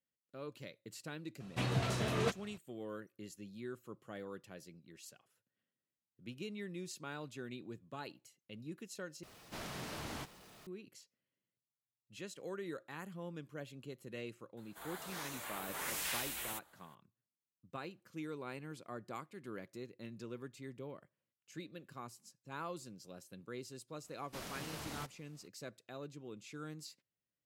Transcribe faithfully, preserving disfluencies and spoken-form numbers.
Okay, it's time to commit. twenty twenty-four is the year for prioritizing yourself. Begin your new smile journey with Byte, and you could start seeing weeks. Just order your at-home impression kit today for only fourteen ninety-five at byte dot com. Byte clear liners are doctor-directed and delivered to your door. Treatment costs thousands less than braces, plus they offer financing options, accept eligible insurance.